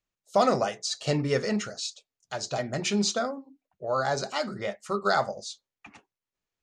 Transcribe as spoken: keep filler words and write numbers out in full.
Phonolites can be of interest as dimension stone or as aggregate for gravels.